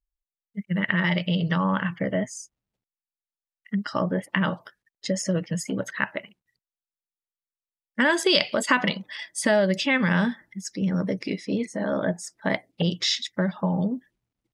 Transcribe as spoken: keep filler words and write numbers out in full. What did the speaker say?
I'm going to add a null after this and call this out just so we can see what's happening. I don't see it. What's happening? So the camera is being a little bit goofy. So let's put H for home